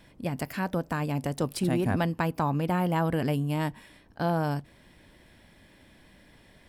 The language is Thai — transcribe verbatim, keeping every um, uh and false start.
อยากจะฆ่าตัวตายอยากจะจบชีวิตมันไปต่อไม่ได้แล้วหรืออะไรเงี้ยเออ